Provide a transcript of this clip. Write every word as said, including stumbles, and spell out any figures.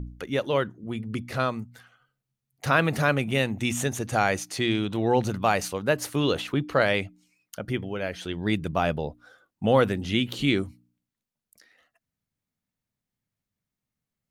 But yet, Lord, we become time and time again desensitized to the world's advice. Lord, that's foolish. We pray that people would actually read the Bible more than G Q